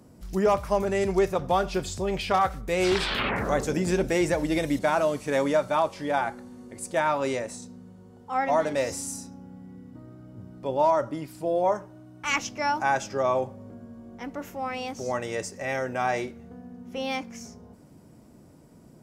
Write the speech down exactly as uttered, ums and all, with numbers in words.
We are coming in with a bunch of Slingshot bays. All right, so these are the bays that we're gonna be battling today. We have Valtryek, Excalius, Artemis, Artemis Balar B four, Astro, Astro, Emperor Fornius, Fornius, Air Knight, Phoenix,